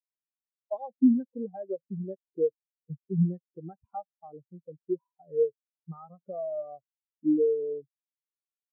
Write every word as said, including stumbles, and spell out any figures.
اه في هناك كل حاجه، في هناك في هناك متحف علشان كان في ح- معركه